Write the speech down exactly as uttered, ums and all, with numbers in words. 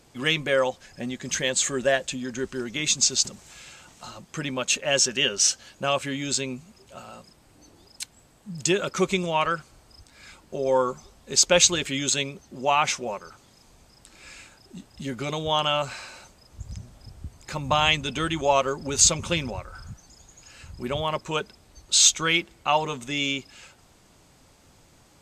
grain barrel, and you can transfer that to your drip irrigation system uh, pretty much as it is. Now if you're using uh, di uh, cooking water, or especially if you're using wash water, you're going to want to combine the dirty water with some clean water. We don't want to put straight out of the